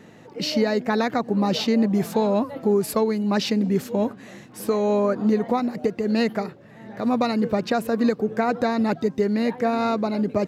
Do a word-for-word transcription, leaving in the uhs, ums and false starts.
Shiaikalaka ku machine before, ku sewing machine before. So nilikuwa natetemeka. Kama bana nipatia sa vile kukata na tetemeka, bana nipatia